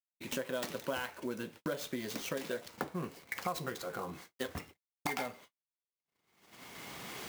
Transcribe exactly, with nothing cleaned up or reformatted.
You can check it out at the back where the recipe is. It's right there. Hmm. Awesome Bricks dot com. Yep. You're done.